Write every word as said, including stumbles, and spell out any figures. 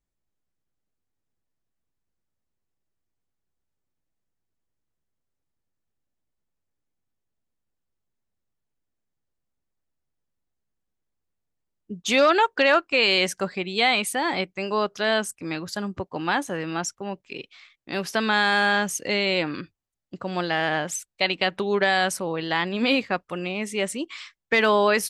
Yo no creo que escogería esa, eh, tengo otras que me gustan un poco más, además como que me gusta más em, como las caricaturas o el anime japonés y así, pero es